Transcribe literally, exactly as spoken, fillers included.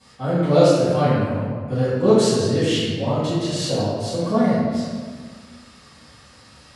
I'm blessed if I know, but it looks as if she wanted to sell some clams.